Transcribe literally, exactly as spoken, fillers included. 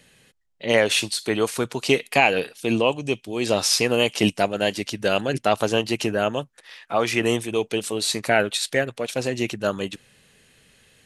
É, o instinto superior foi porque, cara, foi logo depois a cena, né, que ele tava na Genkidama, ele tava fazendo a Genkidama, aí o Jiren virou pra ele e falou assim, cara, eu te espero, pode fazer a Genkidama aí.